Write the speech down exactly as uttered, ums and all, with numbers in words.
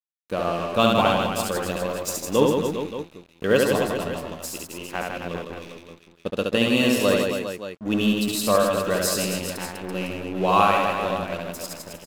the gun violence, for example, like locally, there is a lot of gun violence happening locally. But the thing is, like, we need to start addressing and tackling why gun violence is happening.